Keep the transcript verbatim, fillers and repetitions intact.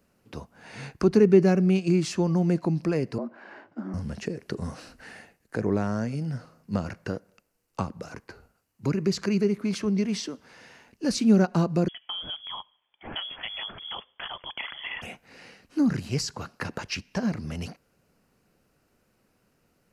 Potrebbe darmi il suo nome completo? Oh, ma certo, Caroline Martha Hubbard. Vorrebbe scrivere qui il suo indirizzo? La signora Hubbard. Non riesco a capacitarmene.